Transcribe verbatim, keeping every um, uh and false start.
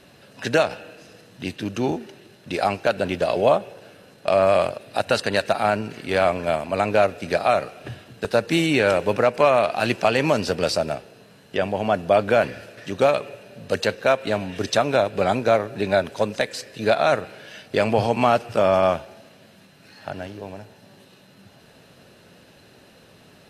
Kedah dituduh, diangkat dan didakwa uh, atas kenyataan yang uh, melanggar tiga R. Tetapi uh, beberapa ahli parlimen sebelah sana, yang Muhammad Bagan juga bercakap yang bercanggah melanggar dengan konteks tiga R. Yang Muhammad uh, Hanayu mana?